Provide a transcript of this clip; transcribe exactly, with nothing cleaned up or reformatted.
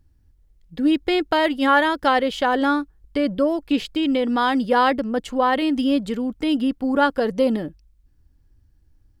द्वीपें पर ञारां कार्यशालां ते दो किश्ती निर्माण यार्ड मछुआरें दियें जरूरतें गी पूरा करदे न।